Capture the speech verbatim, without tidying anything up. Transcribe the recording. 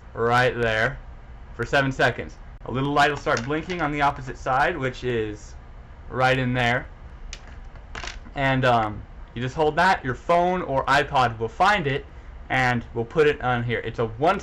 right there for seven seconds. A little light will start blinking on the opposite side, which is right in there. And um, you just hold that, your phone or iPod will find it, and we'll put it on here. It's a one